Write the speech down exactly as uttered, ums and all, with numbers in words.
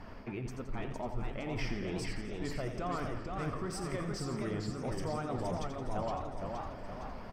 into the paint off of any shooters. If they don't, then Chris is getting to the rim or throwing a lob to Capella.